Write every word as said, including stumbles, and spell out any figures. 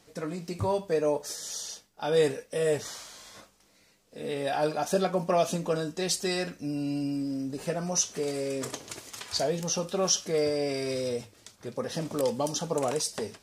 electrolítico, pero a ver, eh, eh, al hacer la comprobación con el tester, mmm, dijéramos que, sabéis vosotros que, que por ejemplo, vamos a probar este,